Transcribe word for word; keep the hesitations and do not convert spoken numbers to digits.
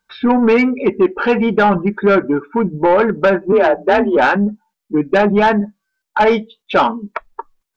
Xu-Ming était président du club de football basé à Dalian, le Dalian Haichang.